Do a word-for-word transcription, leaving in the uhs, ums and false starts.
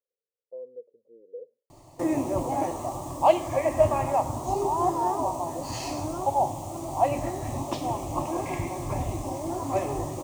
on the to-do list. 아니 되겠다가 아니라 어머 아니